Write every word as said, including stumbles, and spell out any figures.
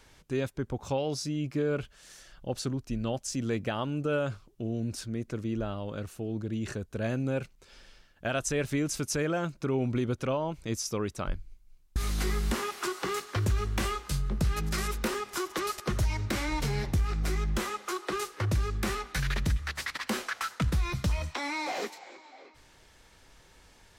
D F B-Pokalsieger, absolute Nazi-Legende und mittlerweile auch erfolgreicher Trainer. Er hat sehr viel zu erzählen, darum bleibt dran, it's Storytime.